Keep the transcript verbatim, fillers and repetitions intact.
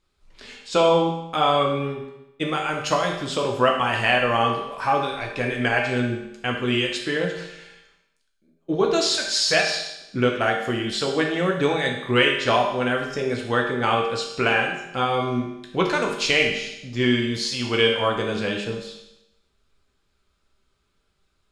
So um, in my, I'm trying to sort of wrap my head around how the, I can imagine employee experience. What does success look like for you? So when you're doing a great job, when everything is working out as planned, um, what kind of change do you see within organizations?